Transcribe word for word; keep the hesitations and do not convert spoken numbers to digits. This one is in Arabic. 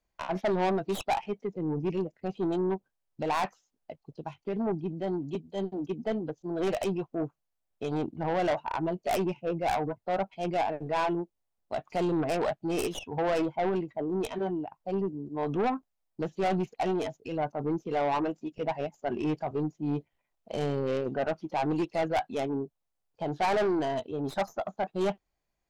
عارفه اللي هو ما فيش بقى حته المدير اللي تخافي منه. بالعكس، كنت بحترمه جدا جدا جدا، بس من غير اي خوف. يعني اللي هو لو عملت اي حاجه او محتاره في حاجه ارجع له واتكلم معاه واتناقش، وهو يحاول يخليني انا اللي احل الموضوع، بس يقعد يسالني اسئله. طب انت لو عملتي كده هيحصل ايه؟ طب انت آه، جربتي تعملي كذا؟ يعني كان فعلا آه، يعني شخص اثر فيا